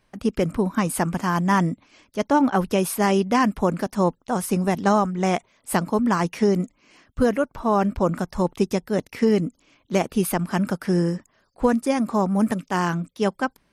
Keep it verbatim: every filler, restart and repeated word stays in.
ที่เป็นผู้ให้สัมปทานนั้นจะต้องเอาใจใส่ด้านผลกระทบต่อสิ่งแวดล้อมและสังคมหลายขึ้นเพื่อลดพรผลกระทบที่จะเกิดขึ้นและที่สำคัญก็คือควรแจ้งข้อมูลต่างๆเกี่ยวกับ